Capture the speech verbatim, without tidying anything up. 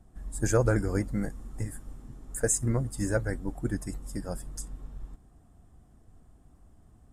Ce genre d'algorithme est facilement utilisable avec beaucoup de techniques graphiques.